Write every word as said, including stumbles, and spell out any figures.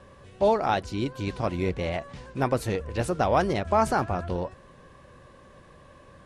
奥尔基地套的月白，那不错，这是台湾人八三八多。